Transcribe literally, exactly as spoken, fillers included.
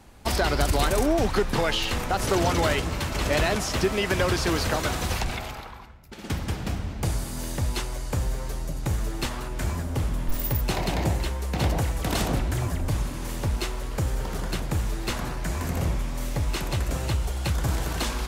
Out of that line. Ooh, good push. That's the one way. And Ence didn't even notice it was coming.